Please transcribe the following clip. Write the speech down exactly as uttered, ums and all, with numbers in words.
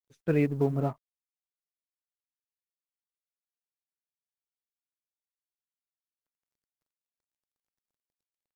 Jasprit Bumrah.